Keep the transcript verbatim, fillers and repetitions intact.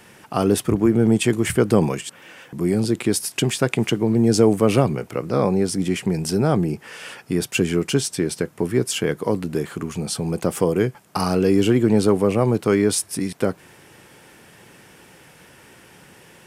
ale spróbujmy mieć jego świadomość. Bo język jest czymś takim, czego my nie zauważamy, prawda? On jest gdzieś między nami, jest przeźroczysty, jest jak powietrze, jak oddech, różne są metafory, ale jeżeli go nie zauważamy, to jest i tak